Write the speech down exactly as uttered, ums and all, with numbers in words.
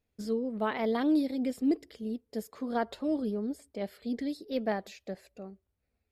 So war er langjähriges Mitglied des Kuratoriums der Friedrich-Ebert-Stiftung.